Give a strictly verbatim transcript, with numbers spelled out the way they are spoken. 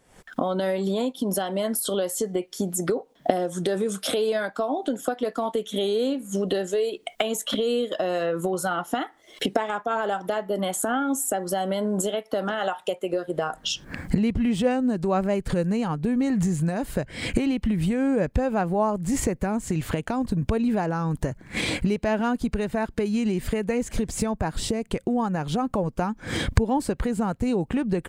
On a un lien qui nous amène sur le site de Kidigo. Euh, vous devez vous créer un compte. Une fois que le compte est créé, vous devez inscrire euh, vos enfants. Puis par rapport à leur date de naissance, ça vous amène directement à leur catégorie d'âge. Les plus jeunes doivent être nés en deux mille dix-neuf et les plus vieux peuvent avoir dix-sept ans s'ils fréquentent une polyvalente. Les parents qui préfèrent payer les frais d'inscription par chèque ou en argent comptant pourront se présenter au club de